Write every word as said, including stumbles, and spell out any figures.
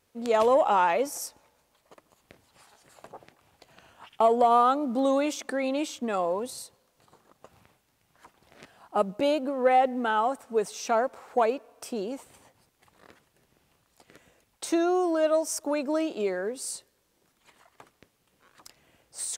yellow eyes, a long bluish greenish nose, a big red mouth with sharp white teeth, two little squiggly ears,